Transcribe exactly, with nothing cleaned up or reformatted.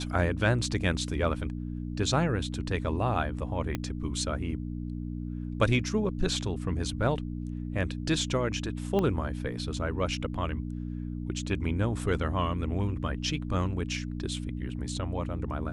I advanced against the elephant, desirous to take alive the haughty Tippoo Sahib. But he drew a pistol from his belt and discharged it full in my face as I rushed upon him, which did me no further harm than wound my cheekbone, which disfigures me somewhat under my left